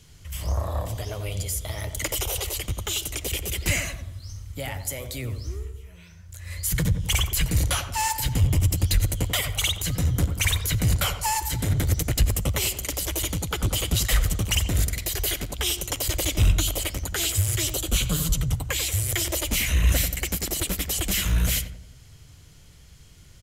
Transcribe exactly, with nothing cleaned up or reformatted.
Oh, got no wages. Yeah, thank you.